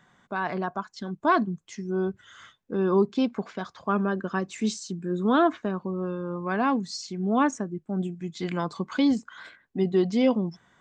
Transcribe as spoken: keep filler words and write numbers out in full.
pas elle appartient pas, donc tu veux, heu, OK pour faire trois mois gratuits si besoin, faire, heu, voilà ou six mois, ça dépend du budget de l'entreprise. Mais de dire on